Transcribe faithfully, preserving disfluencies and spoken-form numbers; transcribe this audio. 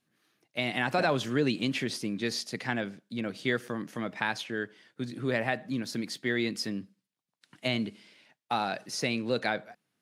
And, and I thought yeah. that was really interesting, just to kind of, you know, hear from, from a pastor who's, who had had, you know, some experience and, and uh, saying, look, I,